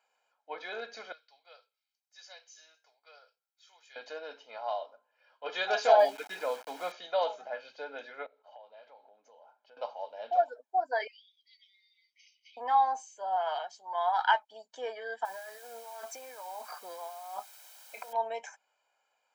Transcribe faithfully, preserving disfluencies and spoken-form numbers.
我觉得就是读个计算机读个数学真的挺好的，我觉得像我们这种读个 Finance 才是真的就是好难找工作啊，真的好难找。或者或者 Finance 什么 appliqué 就是反正就是说金融和 econometric